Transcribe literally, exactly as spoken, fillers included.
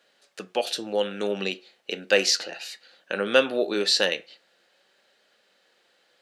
the bottom one normally in bass clef. And remember what we were saying.